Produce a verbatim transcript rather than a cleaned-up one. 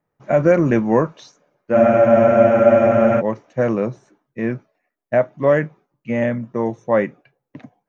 Other liverworts, the ortholus, is haploid gametophyte.